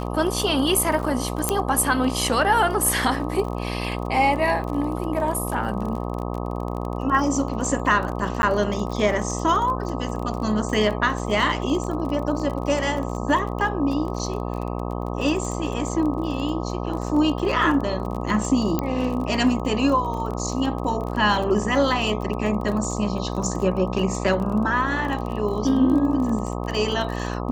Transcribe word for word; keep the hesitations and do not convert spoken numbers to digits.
Quando tinha isso, era coisa, tipo assim, eu passar a noite chorando, sabe? Era muito engraçado. Mas o que você tá, tá falando aí, que era só de vez em quando, quando você ia passear, isso eu vivia todo dia, porque era exatamente esse, esse ambiente que eu fui criada. Assim, é. Era no interior, tinha pouca luz elétrica, então assim, a gente conseguia ver aquele céu maravilhoso, hum. muitas estrelas,